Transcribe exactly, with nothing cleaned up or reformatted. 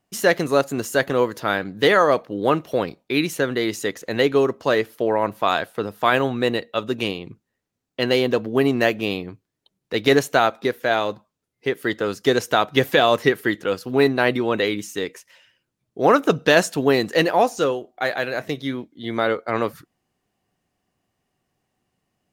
seconds left in the second overtime. They are up one point, eighty-seven to eighty-six, and they go to play four on five for the final minute of the game, and they end up winning that game. They get a stop, get fouled, hit free throws, get a stop, get fouled, hit free throws, win ninety-one to eighty-six. One of the best wins. And also, I, I, I think you you might have, I don't know if